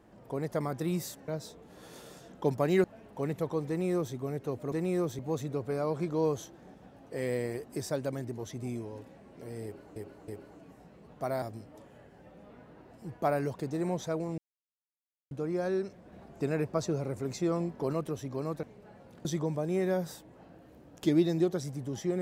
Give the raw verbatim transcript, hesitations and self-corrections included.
Con esta matriz, compañeros, con estos contenidos y con estos contenidos y propósitos pedagógicos eh, es altamente positivo. Eh, eh, eh, para, para los que tenemos algún tutorial, tener espacios de reflexión con otros y con otras y compañeras que vienen de otras instituciones